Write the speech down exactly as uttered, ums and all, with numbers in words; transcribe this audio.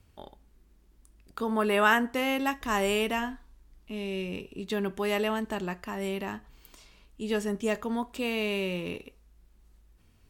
como levante la cadera, eh, y yo no podía levantar la cadera, y yo sentía como que